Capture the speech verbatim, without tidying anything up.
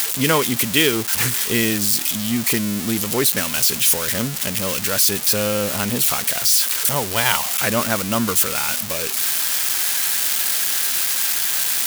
you know what you could do is you can leave a voicemail message for him, and he'll address it uh, on his podcast. Oh, wow. I don't have a number for that, but